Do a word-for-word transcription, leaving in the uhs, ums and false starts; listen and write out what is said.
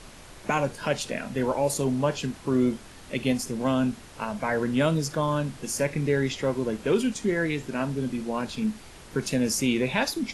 about a touchdown. They were also much improved against the run. Uh, Byron Young is gone. The secondary struggle. Like, those are two areas that I'm going to be watching for Tennessee. They have some